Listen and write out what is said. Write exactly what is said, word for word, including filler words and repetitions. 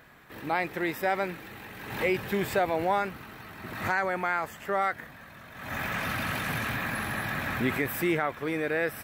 nine three seven, eight two seven one. Highway Miles truck. You can see how clean it is.